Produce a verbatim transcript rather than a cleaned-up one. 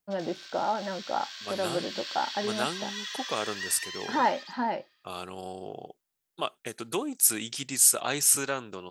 かがですか？なんかトラブルとかありました？まあ、何個かあるんですけど、はいはい。あのまあえっと、ドイツ、イギリス、アイスランドの